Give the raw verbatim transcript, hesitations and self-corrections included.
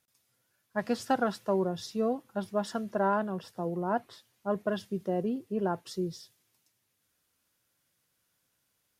Aquesta restauració es va centrar en els teulats, el presbiteri i l'absis.